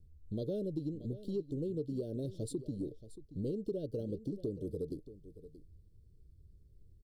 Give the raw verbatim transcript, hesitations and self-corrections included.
மகாநதியின் முக்கிய துணை நதியான ஹசுதியோ மேந்திரா கிராமத்தில் தோன்றுகிறது.